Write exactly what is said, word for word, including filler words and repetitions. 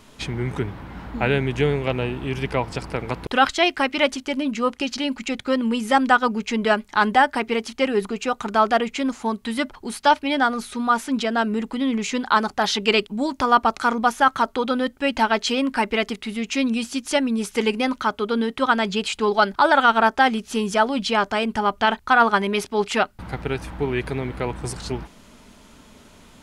мүмкүн. Ал эми жөн гана юридикалык жактан катуу. Турак жай кооперативтердин жоопкерчилигин күчөткөн мыйзам дагы күчүндө. Анда кооперативтер өзгөчө кырдаалдар үчүн фонд түзүп, устав менен анын суммасын жана мүлкүнүн үлүшүн аныкташы керек. Бул талап аткарылбаса, каттоодон өтпөй тага чейин кооператив түзүү үчүн Юстиция министрлигинен каттоодон өтүү гана жетиштүү болгон. Аларга карата лицензиялуу же атайын талаптар каралган эмес болчу. Кооператив бул экономикалык кызыкчылык